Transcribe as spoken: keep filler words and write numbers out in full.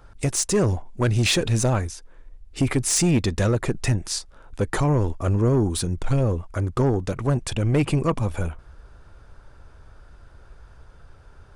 Yet still, when he shut his eyes, he could see the delicate tints, the coral and rose and pearl and gold that went to the making up of her.